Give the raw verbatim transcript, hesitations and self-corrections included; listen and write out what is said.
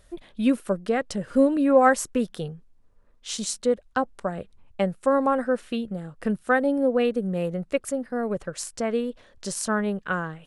You forget to whom you are speaking." She stood upright and firm on her feet now, confronting the waiting maid and fixing her with her steady, discerning eye.